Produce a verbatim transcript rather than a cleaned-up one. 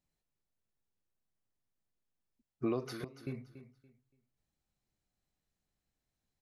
لطفي.